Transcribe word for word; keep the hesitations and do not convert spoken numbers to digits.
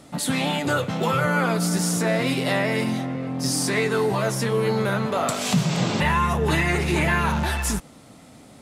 Between the words to say, eh, to say the words to remember. Now we're here to